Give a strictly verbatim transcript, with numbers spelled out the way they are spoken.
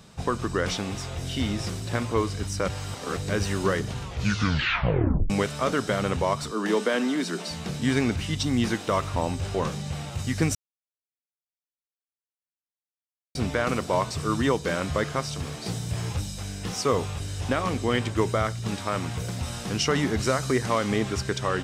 chord progressions, keys, tempos, et cetera as you write. You can share with other Band in a Box or RealBand users using the P G music dot com forum. You can listen Band in a Box or RealBand by customers. So, now I'm going to go back in time a bit and show you exactly how I made this guitar